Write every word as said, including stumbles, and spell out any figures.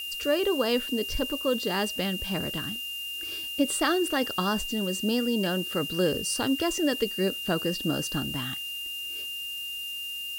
strayed away from the typical jazz band paradigm. It sounds like Austin was mainly known for blues, so I'm guessing that the group focused most on that.